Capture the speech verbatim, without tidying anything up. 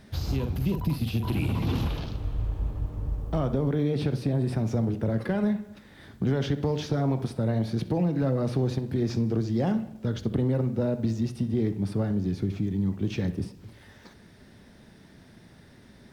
две тысячи три. А, добрый вечер, всем, здесь ансамбль «Тараканы». В ближайшие полчаса мы постараемся исполнить для вас восемь песен «Друзья», так что примерно до без десяти девять мы с вами здесь в эфире, не выключайтесь.